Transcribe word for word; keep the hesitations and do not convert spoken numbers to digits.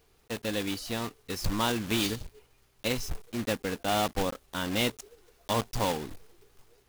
de televisión Smallville es interpretada por Annette O'Toole.